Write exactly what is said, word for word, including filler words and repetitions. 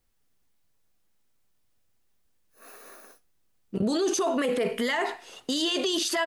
Bunu çok methettiler. İ yedi işlem